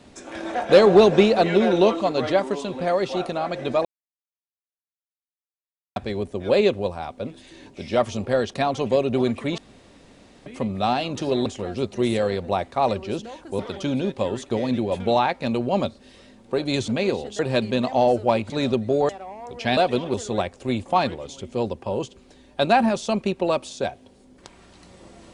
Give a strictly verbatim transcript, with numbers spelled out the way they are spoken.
There will be a new look on the Jefferson Parish Economic Development. Happy with the way it will happen. The Jefferson Parish Council voted to increase from nine to eleven. The three area black colleges, with the two new posts going to a black and a woman. Previous males had been all white. The board, the Channel eleven, will select three finalists to fill the post, and that has some people upset.